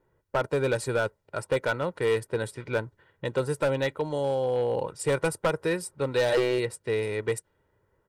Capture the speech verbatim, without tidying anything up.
parte de la ciudad azteca, ¿no? Que es Tenochtitlan. Entonces también hay como ciertas partes donde hay este